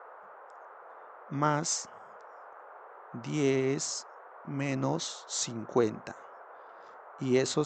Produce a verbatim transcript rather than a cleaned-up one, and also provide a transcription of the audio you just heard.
más diez menos cincuenta. Y eso